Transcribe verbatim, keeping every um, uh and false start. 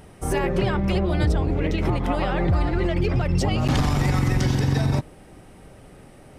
Exactly आपके लिए बोलना चाहूंगी, बुलेट लेके निकलो यार, कोई ना कोई लड़की बच जाएगी।